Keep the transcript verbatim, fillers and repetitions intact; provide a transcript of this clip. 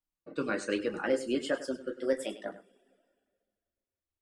als regionales Wirtschafts- und Kulturzentrum.